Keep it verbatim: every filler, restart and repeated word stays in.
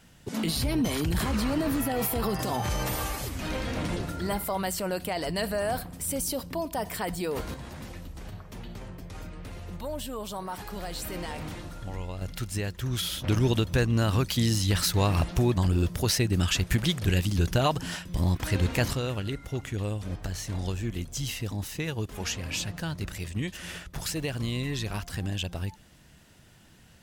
Jamais une radio ne vous a offert autant. L'information locale à neuf heures, c'est sur Pontac Radio. Bonjour Jean-Marc Courage-Sénac. Bonjour à toutes et à tous. De lourdes peines requises hier soir à Pau dans le procès des marchés publics de la ville de Tarbes. Pendant près de quatre heures, les procureurs ont passé en revue les différents faits reprochés à chacun des prévenus. Pour ces derniers, Gérard Trémège apparaît